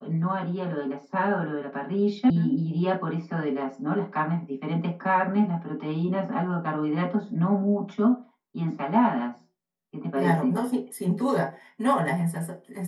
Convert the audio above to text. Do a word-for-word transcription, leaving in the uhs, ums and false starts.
no haría lo del asado o lo de la parrilla Ujú. y iría por eso de las, ¿no? Las carnes, diferentes carnes, las proteínas, algo de carbohidratos, no mucho, y ensaladas. ¿Qué te Claro, parece? no, si sin duda. No, las ensasa